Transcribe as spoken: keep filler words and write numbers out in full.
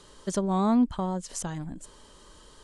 There's a long pause of silence.